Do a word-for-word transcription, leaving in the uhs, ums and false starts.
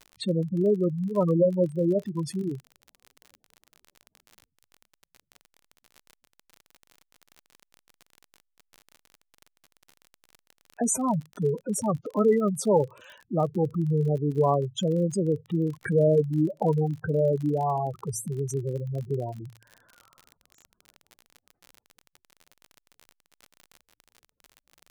cioè mentre lei dormiva non li hanno svegliati così. Esatto, esatto. Ora io non so la tua opinione al riguardo, cioè non so se tu credi o non credi a queste cose soprannaturali.